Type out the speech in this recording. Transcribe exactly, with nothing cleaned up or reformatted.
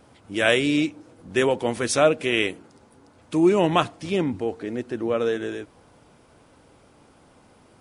Y ahí debo confesar que tuvimos más tiempo que en este lugar de... de